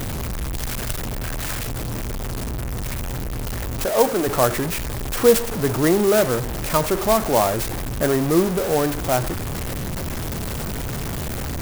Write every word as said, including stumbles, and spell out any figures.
To open the cartridge, twist the green lever counterclockwise and remove the orange plastic.